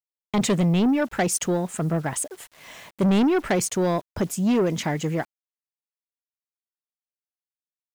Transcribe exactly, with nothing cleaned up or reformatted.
Enter the Name Your Price tool from Progressive. The Name Your Price tool puts you in charge of your